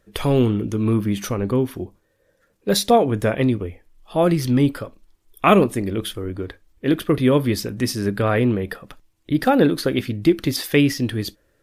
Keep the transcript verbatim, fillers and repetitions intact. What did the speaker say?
tone the movie's trying to go for. Let's start with that anyway. Harley's makeup. I don't think it looks very good. It looks pretty obvious that this is a guy in makeup. He kind of looks like if he dipped his face into his